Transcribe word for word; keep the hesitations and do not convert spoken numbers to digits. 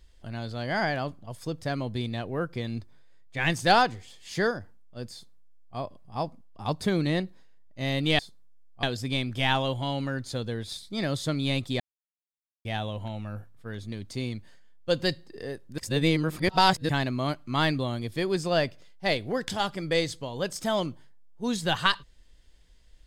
And I was like, all right, I'll I'll flip to M L B Network and Giants Dodgers. Sure, let's. I'll I'll I'll tune in. And yeah, that was the game Gallo homered. So there's you know some Yankee Gallo homer for his new team. But the uh, the theme is kind of mind blowing. If it was like, hey, we're talking baseball, let's tell them who's the hot